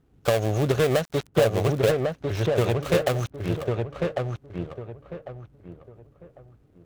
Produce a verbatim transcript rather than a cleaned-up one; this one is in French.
Quand vous voudrez m'associer à vos recherches, je serai prêt à vous suivre.